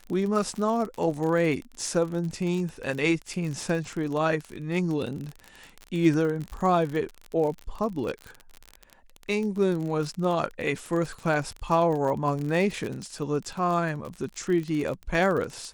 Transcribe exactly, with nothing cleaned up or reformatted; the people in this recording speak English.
We must not overrate seventeenth and eighteenth century life in England, either in private or public. England was not a first-class power among nations till the time of the Treaty of Paris,